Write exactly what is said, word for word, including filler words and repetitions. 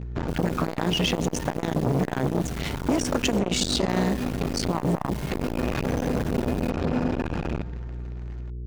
które kojarzy się ze stawianiem granic, jest oczywiście słowo